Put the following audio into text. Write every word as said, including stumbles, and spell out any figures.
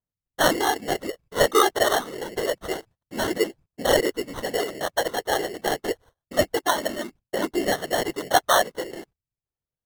అన్నది మాత్రవాహం నందవచ్చు నంది నైరుతి దిశగా ఉన్న పర్వతాలను దాటి మధ్యకాలంలో రహదారి కింద ఆరుతుంది.